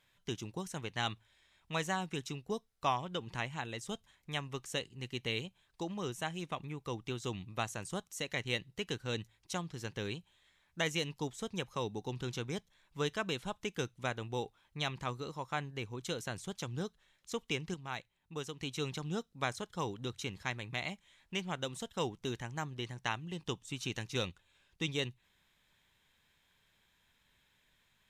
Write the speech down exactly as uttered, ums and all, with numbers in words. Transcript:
từ Trung Quốc sang Việt Nam. Ngoài ra, việc Trung Quốc có động thái hạ lãi suất nhằm vực dậy nền kinh tế cũng mở ra hy vọng nhu cầu tiêu dùng và sản xuất sẽ cải thiện tích cực hơn trong thời gian tới. Đại diện Cục Xuất nhập khẩu Bộ Công Thương cho biết, với các biện pháp tích cực và đồng bộ nhằm tháo gỡ khó khăn để hỗ trợ sản xuất trong nước, xúc tiến thương mại, mở rộng thị trường trong nước và xuất khẩu được triển khai mạnh mẽ, nên hoạt động xuất khẩu từ tháng năm đến tháng tám liên tục duy trì tăng trưởng. Tuy nhiên,